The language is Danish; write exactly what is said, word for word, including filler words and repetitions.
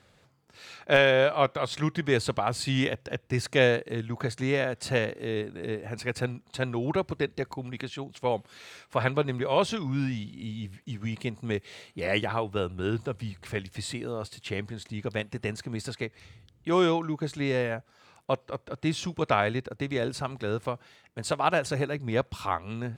Uh, og, og slutligt vil jeg så bare sige, at, at det skal uh, Lukas Lea tage, uh, han skal tage, tage noter på den der kommunikationsform, for han var nemlig også ude i, i, i weekenden med, ja, jeg har jo været med, når vi kvalificerede os til Champions League og vandt det danske mesterskab. Jo, jo, Lukas Lea, og, og, og det er super dejligt, og det er vi alle sammen glade for. Men så var der altså heller ikke mere prangende